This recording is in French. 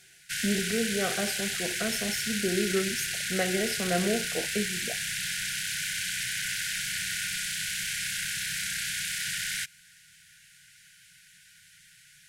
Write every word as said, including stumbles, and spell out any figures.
Il devient à son tour insensible et égoïste, malgré son amour pour Emilia.